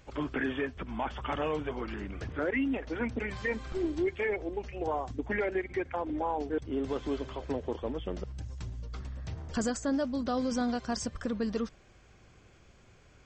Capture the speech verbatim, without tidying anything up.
Бұл президент масқаралау деп ойлаймын. Әрине, біздің президент өте ұлы тұлға, бүкіл әлемге танымал. Елбасы өзінің халқынан қорқа ма сонда? Қазақстанда бұл даулы заңға қарсы пікір білдіру